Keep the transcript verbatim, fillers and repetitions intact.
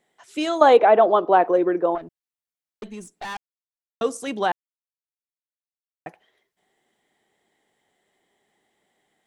feel like I don't want black labor to go in. Like these mostly black